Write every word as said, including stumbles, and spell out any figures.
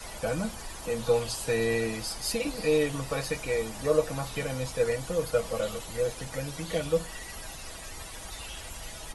mexicana. Entonces, sí, eh, me parece que yo lo que más quiero en este evento, o sea, para lo que yo estoy planificando,